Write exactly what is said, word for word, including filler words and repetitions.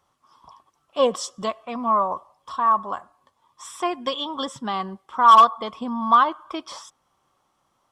"It's the Emerald Tablet," said the Englishman, proud that he might teach